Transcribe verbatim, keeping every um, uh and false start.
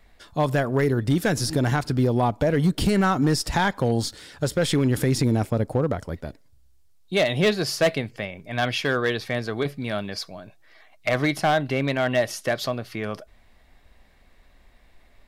of that Raider defense is going to have to be a lot better. You cannot miss tackles, especially when you're facing an athletic quarterback like that. Yeah, and here's the second thing, and I'm sure Raiders fans are with me on this one. Every time Damon Arnette steps on the field,